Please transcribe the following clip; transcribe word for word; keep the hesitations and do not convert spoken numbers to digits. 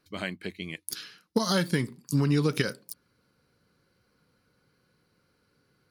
behind picking it. Well, I think when you look at